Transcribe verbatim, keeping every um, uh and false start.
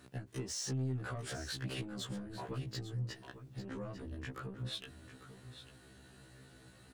At this, Simeon Carfax became as one quite demented, and Robin interposed.